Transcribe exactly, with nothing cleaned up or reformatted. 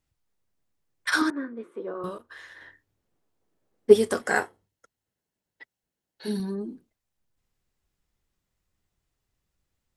そうなんですよ。冬とか。うん。